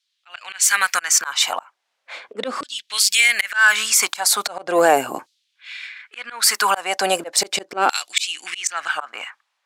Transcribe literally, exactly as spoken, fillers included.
ale ona sama to nesnášela. Kdo chodí pozdě, neváží si času toho druhého. Jednou si tuhle větu někde přečetla a už jí uvízla v hlavě.